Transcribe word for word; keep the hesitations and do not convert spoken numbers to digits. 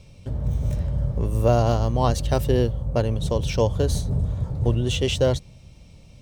و ما از کف برای مثال شاخص حدود شش درصد